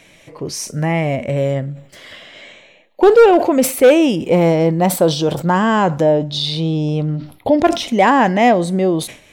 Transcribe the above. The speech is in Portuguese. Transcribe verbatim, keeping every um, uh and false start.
né? É... Quando eu comecei é, nessa jornada de compartilhar, né, os meus